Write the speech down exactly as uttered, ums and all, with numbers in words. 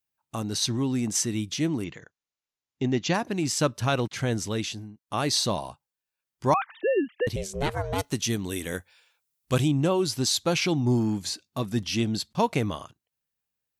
on the Cerulean City gym leader. In the Japanese subtitle translation I saw, Brock says that he's never met the gym leader, but he knows the special moves of the gym's Pokemon.